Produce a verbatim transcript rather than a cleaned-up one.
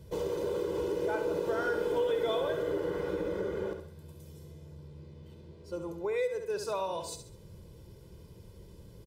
Got the burn fully going. So the way that this all